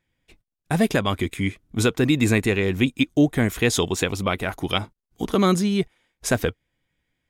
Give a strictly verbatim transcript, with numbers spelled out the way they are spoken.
Avec la banque Q, vous obtenez des intérêts élevés et aucun frais sur vos services bancaires courants. Autrement dit, ça fait